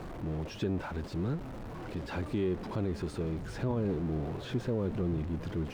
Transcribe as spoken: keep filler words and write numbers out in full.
뭐 주제는 다르지만 자기의 북한에 있어서 생활, 뭐 실생활 그런 얘기들을